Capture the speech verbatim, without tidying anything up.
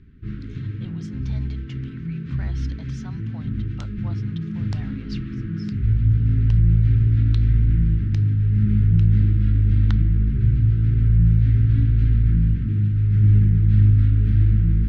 It was intended to be repressed at some point, but wasn't for various reasons.